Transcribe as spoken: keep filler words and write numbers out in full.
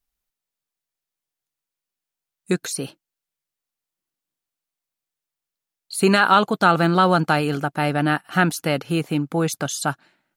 Yksi. Sinä alkutalven lauantai-iltapäivänä Hampstead Heathin puistossa